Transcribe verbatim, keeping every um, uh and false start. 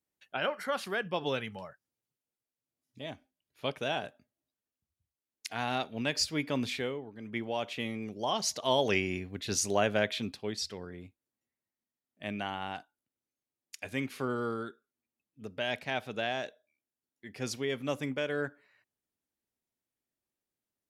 I don't trust Redbubble anymore. Yeah, fuck that. Uh, well, next week on the show, we're going to be watching Lost Ollie, which is a live-action Toy Story. And uh, I think for the back half of that, because we have nothing better,